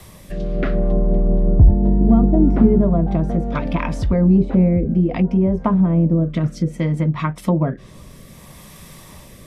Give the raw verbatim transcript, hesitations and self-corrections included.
Welcome to the Love Justice Podcast, where we share the ideas behind Love Justice's impactful work.